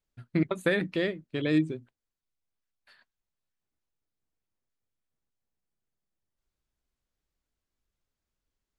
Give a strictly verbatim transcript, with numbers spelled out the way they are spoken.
No sé, ¿qué? ¿Qué le dice?